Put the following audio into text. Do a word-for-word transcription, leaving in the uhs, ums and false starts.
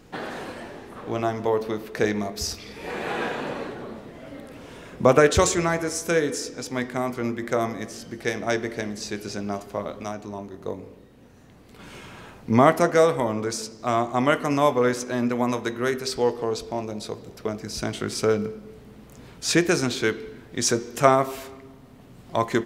when I'm bored with K-maps. But I chose United States as my country and become its, became, I became its citizen not, far, not long ago. Martha Gellhorn, this uh, American novelist and one of the greatest war correspondents of the twentieth century, said, "Citizenship is a tough occupation